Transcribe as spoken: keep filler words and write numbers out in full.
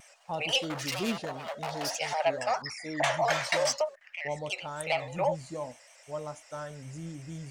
how to say division in Haitian Creole. We say division. One more time, division. One last time, division.